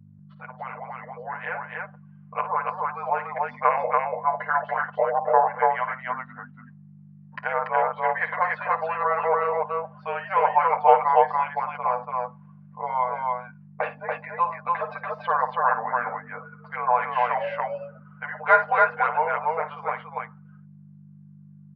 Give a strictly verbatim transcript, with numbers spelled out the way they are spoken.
They don't want more him, him. But otherwise, otherwise, they like it. No, no, no, Carol Black, Paul, Paul, any other, any other character. And uh, there's going to be a concept believe around the world. So, you know, like I'm talking about, obviously, but, uh, uh, I think it doesn't, doesn't, it doesn't start off right away. It's going to, like, show, show, I mean, well, guys, guys, what, what, what, what, like,